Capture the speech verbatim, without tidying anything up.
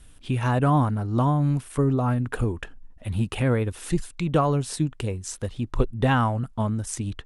He had on a long fur-lined coat, and he carried a fifty dollar suitcase that he put down on the seat